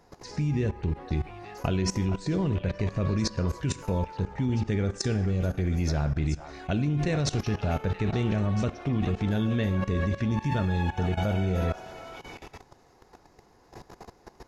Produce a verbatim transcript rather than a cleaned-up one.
sfide a tutti, alle istituzioni perché favoriscano più sport, più integrazione vera per i disabili, all'intera società perché vengano abbattute finalmente e definitivamente le barriere